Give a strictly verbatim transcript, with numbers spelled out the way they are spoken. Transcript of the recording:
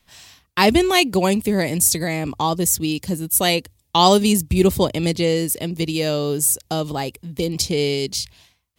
I've been like going through her Instagram all this week because it's like all of these beautiful images and videos of like vintage